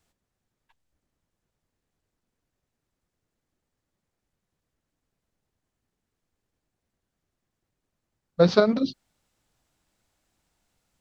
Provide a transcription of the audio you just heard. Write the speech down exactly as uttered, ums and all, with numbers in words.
بس هندسة